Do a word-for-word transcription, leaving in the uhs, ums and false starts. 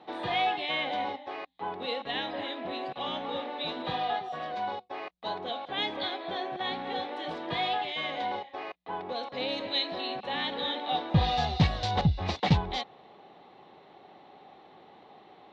saying, without him we all would be lost. But the price of the life you're displaying was paid when he died on a cross.